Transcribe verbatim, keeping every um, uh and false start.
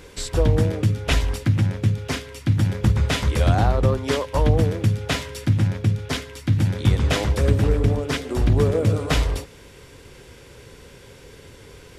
Stone. You're out on your own. You know everyone in the world